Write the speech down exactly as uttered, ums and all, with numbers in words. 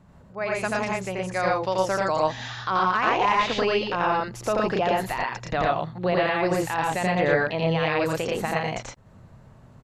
way sometimes things go full circle. Uh, I actually um, spoke against that bill when I was a senator in the Iowa State Senate.